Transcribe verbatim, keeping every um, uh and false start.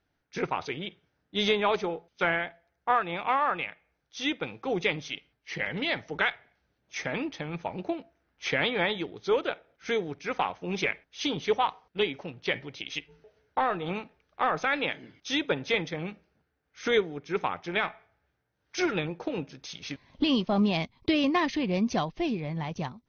执法随意。意见要求在二零二二年基本构建起全面覆盖、全程防控、全员有责的税务执法风险信息化内控监督体系。二零二三年基本建成税务执法质量智能控制体系。另一方面，对纳税人、缴费人来讲，